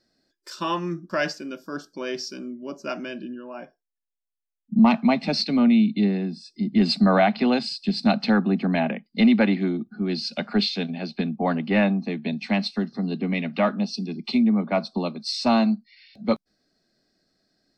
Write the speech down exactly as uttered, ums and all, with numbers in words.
come Christ in the first place, and what's that meant in your life? My my testimony is is miraculous, just not terribly dramatic. Anybody who who is a Christian has been born again. They've been transferred from the domain of darkness into the kingdom of God's beloved Son. But